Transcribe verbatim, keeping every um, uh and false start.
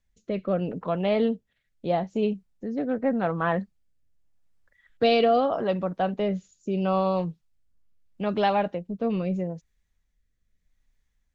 este, con, con él y así. Entonces yo creo que es normal. Pero lo importante es si no, no clavarte, justo como dices.